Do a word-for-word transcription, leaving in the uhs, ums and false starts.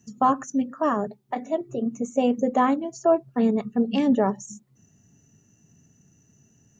Spock's McCloud, attempting to save the dinosaur planet from Andros.